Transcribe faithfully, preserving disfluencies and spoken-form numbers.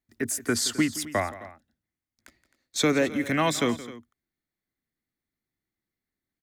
it's the sweet spot. So that you can also